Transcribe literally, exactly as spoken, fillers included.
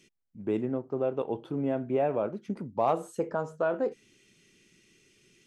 belli noktalarda oturmayan bir yer vardı. Çünkü bazı sekanslarda